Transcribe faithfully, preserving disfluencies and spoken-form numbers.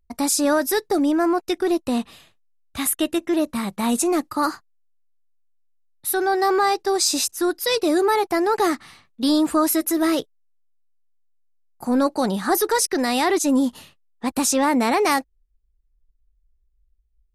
私をずっと見守ってくれて、助けてくれた大事な子。その名前と資質を継いで生まれたのがリンフォースツワイ。この子に恥ずかしくない主に私はならな